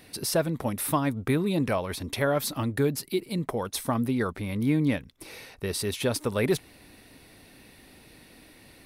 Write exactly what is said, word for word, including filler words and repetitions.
seven point five billion dollars in tariffs on goods it imports from the European Union. This is just the latest.